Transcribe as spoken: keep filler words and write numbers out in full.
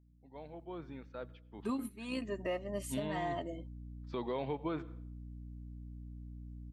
igual um robozinho, sabe? Tipo, Duvido, deve não ser hum, nada. sou igual um robozinho.